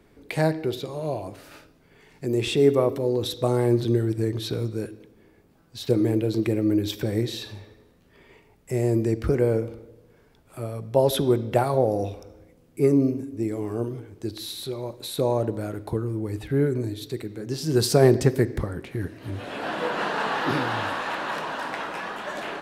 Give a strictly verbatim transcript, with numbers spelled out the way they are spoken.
cactus off, and they shave off all the spines and everything so that the stuntman doesn't get them in his face. And they put a, a balsa wood dowel in the arm that's saw, sawed about a quarter of the way through, and they stick it back. This is the scientific part here.